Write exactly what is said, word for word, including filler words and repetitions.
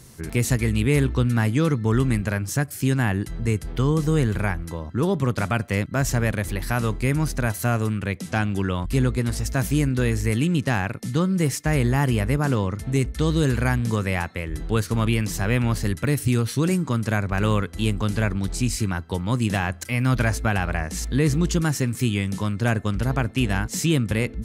que es aquel nivel con mayor volumen transaccional de todo el rango. Luego, por otra parte, vas a ver reflejado que hemos trazado un rectángulo que lo que nos está haciendo es delimitar dónde está el área de valor de todo el rango de Apple. Pues como bien sabemos, el precio suele encontrar valor y encontrar muchísima comodidad. En otras palabras, le es mucho más sencillo encontrar contrapartida siempre